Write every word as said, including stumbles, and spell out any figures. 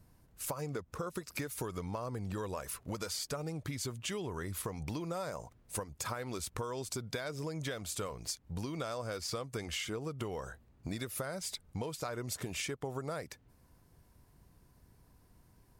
Find the perfect gift for the mom in your life with a stunning piece of jewelry from Blue Nile. From timeless pearls to dazzling gemstones, Blue Nile has something she'll adore. Need it fast? Most items can ship overnight.